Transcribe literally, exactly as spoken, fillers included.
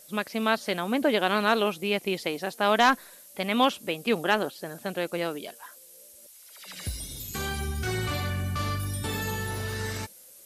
máximas en aumento llegarán a los dieciséis. Hasta ahora tenemos veintiún grados en el centro de Collado Villalba.